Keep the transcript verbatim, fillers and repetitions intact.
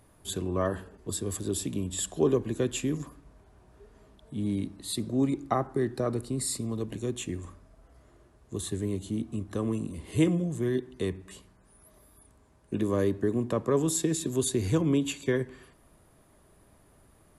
celular, você vai fazer o seguinte: escolha o aplicativo e segure apertado aqui em cima do aplicativo. Você vem aqui então em remover app. Ele vai perguntar para você se você realmente quer